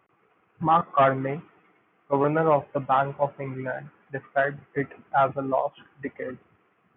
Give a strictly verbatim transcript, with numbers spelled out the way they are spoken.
Mark Carney, Governor of the Bank of England, described it as a lost decade.